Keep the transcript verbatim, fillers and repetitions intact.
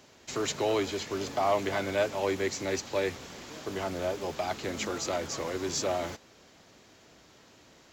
First goal, he's just we're just battling behind the net. All he makes a nice play from behind the net, little backhand short side. So it was. Uh,